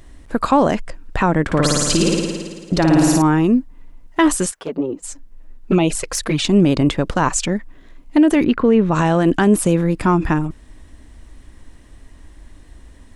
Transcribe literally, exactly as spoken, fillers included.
For colic, powdered horse's teeth, dung of swine, ass's kidneys, mice excretion made into a plaster, and other equally vile and unsavory compounds.